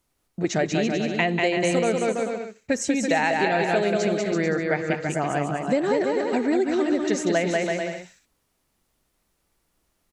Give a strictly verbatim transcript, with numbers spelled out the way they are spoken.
which I did, and then sort of pursued that, you know, fell into a career of graphic design. Then I, I really kind of just left